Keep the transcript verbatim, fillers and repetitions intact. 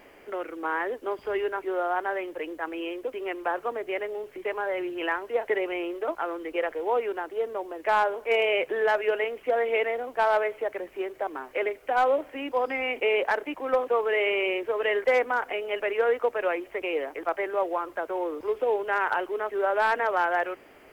normal, no soy una ciudadana de enfrentamiento, sin embargo me tienen un sistema de vigilancia tremendo a donde quiera que voy, una tienda, un mercado. Eh, la violencia de género cada vez se acrecienta más. El Estado sí pone eh, artículos sobre sobre el tema en el periódico, pero ahí se queda, el papel lo aguanta todo. Incluso una alguna ciudadana va a dar